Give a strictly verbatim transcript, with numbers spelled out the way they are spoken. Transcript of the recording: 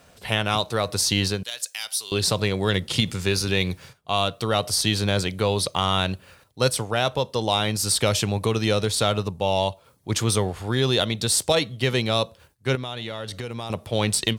pan out throughout the season. That's absolutely something that we're going to keep visiting uh, throughout the season as it goes on. Let's wrap up the Lions discussion. We'll go to the other side of the ball, which was a really, I mean, despite giving up good amount of yards, good amount of points,